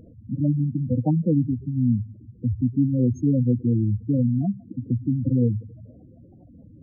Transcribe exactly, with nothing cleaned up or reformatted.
realmente importante y que tiene este tipo de deseos de que sean más y que siempre